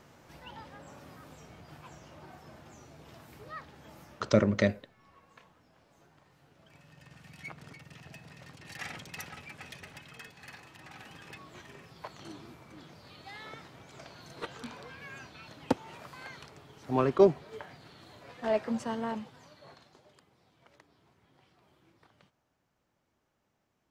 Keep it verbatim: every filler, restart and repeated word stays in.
اختار مكان. Assalamualaikum. Waalaikumsalam.